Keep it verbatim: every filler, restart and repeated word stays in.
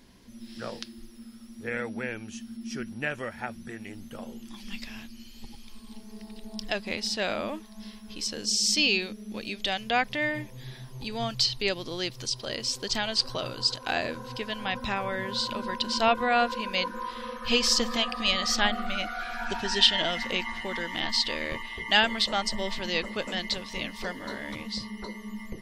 No. Their whims should never have been indulged. Oh my god. Okay, so he says, "See what you've done, Doctor? You won't be able to leave this place. The town is closed. I've given my powers over to Saburov. He made haste to thank me and assigned me the position of a quartermaster. Now I'm responsible for the equipment of the infirmaries."